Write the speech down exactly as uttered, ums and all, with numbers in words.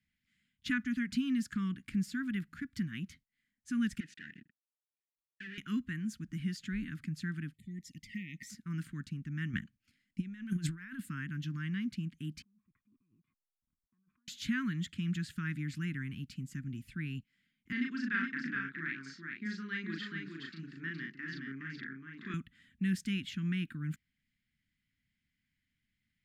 Chapter thirteen is called Conservative Kryptonite, so let's get started. It opens with the history of conservative courts' attacks on the fourteenth Amendment. The amendment was ratified on July nineteenth, eighteen sixty-eight, and the first challenge came just five years later in eighteen seventy-three, and it was about economic rights. rights. Here's the language from the fourteenth Amendment as a reminder. Quote, no state shall make or enforce